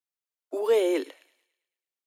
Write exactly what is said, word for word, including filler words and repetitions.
Ureel.